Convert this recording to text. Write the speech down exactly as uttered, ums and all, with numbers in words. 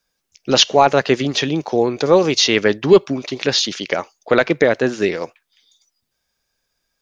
La squadra che vince l'incontro riceve due punti in classifica, quella che perde zero.